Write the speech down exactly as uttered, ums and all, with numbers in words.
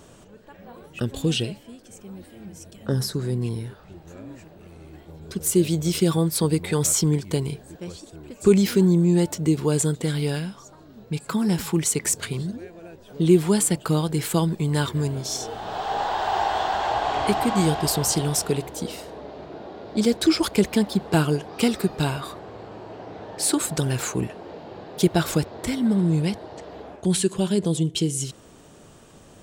Un projet, un souvenir. Toutes ces vies différentes sont vécues en simultané. Polyphonie muette des voix intérieures, mais quand la foule s'exprime, les voix s'accordent et forment une harmonie. Et que dire de son silence collectif ? Il y a toujours quelqu'un qui parle, quelque part, sauf dans la foule, qui est parfois tellement muette qu'on se croirait dans une pièce vide.